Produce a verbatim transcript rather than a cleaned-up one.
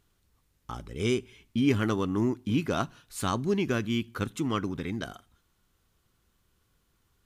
ಆದರೆ ಈ ಹಣವನ್ನು ಈಗ ಸಾಬೂನಿಗಾಗಿ ಖರ್ಚು ಮಾಡುವುದರಿಂದ